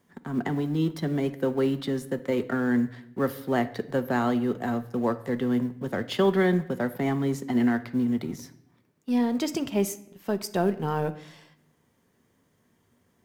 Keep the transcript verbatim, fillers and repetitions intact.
Um, and we need to make the wages that they earn reflect the value of the work they're doing with our children, with our families, and in our communities. Yeah, and just in case folks don't know,